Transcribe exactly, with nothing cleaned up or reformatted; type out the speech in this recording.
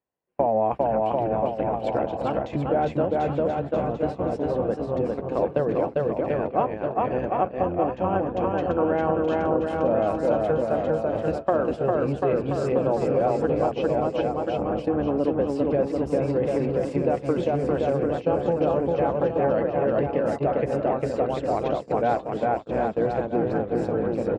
fall off, fall off, fall off, fall off, scratch. It's not too bad, though. This one's a little bit difficult. There we go, there we go. And up, up, up, one more time, and time, turn around, around, center, center, center. This part, this part, this part, you see it all pretty much, pretty much, pretty much. Zoom in a little bit so you guys can see right here. You can see that first jump, first jump, jump, jump, jump right there, right there, right there. Stuck, stuck, stuck, stuck. Watch out for that, for that. Yeah, there's that, there's that, there's that.